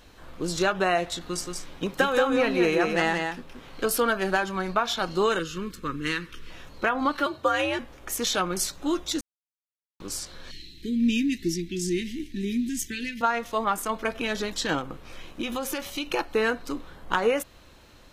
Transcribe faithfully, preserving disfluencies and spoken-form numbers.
os diabéticos. Os... Então, então eu me aliei à Merck. Eu sou, na verdade, uma embaixadora junto com a Merck para uma campanha que se chama Escute Os com mímicos, inclusive, lindos, para levar a informação para quem a gente ama. E você fique atento a esse